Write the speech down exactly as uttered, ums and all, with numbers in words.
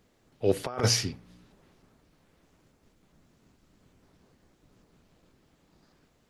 o Farsi.